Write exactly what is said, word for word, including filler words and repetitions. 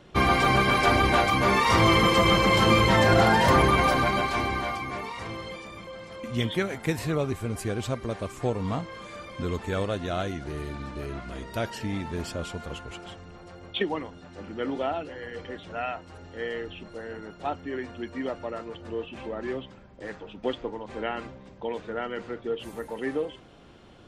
¿Y en qué, qué se va a diferenciar esa plataforma de lo que ahora ya hay del, del MyTaxi, de esas otras cosas? Sí, bueno, en primer lugar, eh, será eh, súper fácil e intuitiva para nuestros usuarios. Eh, por supuesto, conocerán, conocerán el precio de sus recorridos.